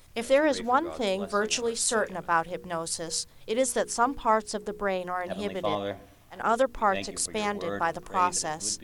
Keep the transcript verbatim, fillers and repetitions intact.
If there is one thing virtually certain about hypnosis, it is that some parts of the brain are inhibited and other parts expanded by the process.